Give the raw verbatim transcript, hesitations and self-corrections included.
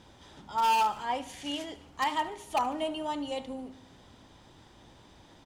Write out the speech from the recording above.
uh, I feel I haven't found anyone yet who